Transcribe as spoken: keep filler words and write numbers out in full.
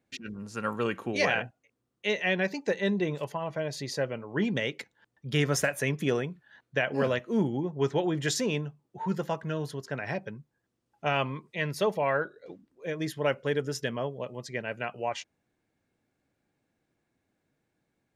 in a really cool yeah. way. And I think the ending of Final Fantasy seven Remake gave us that same feeling that we're yeah. like, ooh, with what we've just seen, who the fuck knows what's going to happen? Um, and so far, at least what I've played of this demo, once again, I've not watched